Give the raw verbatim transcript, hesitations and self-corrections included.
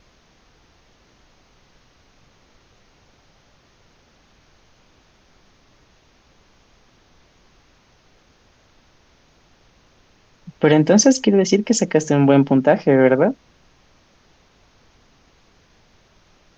Pero entonces quiere decir que sacaste un buen puntaje, ¿verdad?